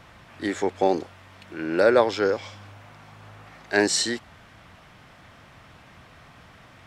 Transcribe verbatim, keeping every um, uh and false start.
il faut prendre la largeur ainsi